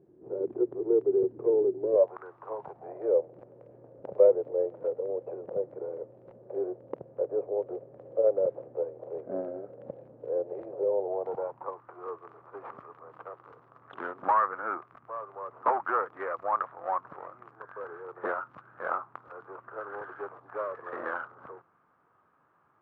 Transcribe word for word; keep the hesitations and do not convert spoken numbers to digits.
I took the liberty of calling Marvin and talking to him about it, Legs. I don't want you to think that I did it. I just wanted to find out some things, see? Mm-hmm. And he's the only one that I talked to other than officials of my company. Yeah. Marvin who? Marvin Watson. Oh, good. Yeah, wonderful, wonderful. He's my buddy. Yeah, yeah. I just kind of wanted to get some guidelines. Yeah. So